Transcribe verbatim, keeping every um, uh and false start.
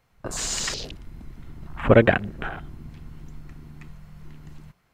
for a gun.